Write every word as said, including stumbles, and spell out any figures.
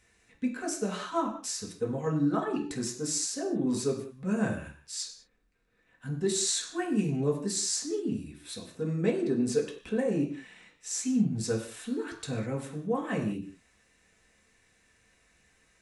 because the hearts of them are light as the souls of birds, and the swaying of the sleeves of the maidens at play seems a flutter of wine.